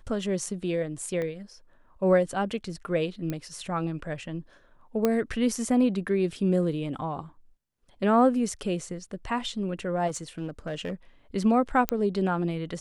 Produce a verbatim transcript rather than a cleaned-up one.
pleasure is severe and serious, or where its object is great and makes a strong impression, or where it produces any degree of humility and awe. In all of these cases, the passion which arises from the pleasure is more properly denominated a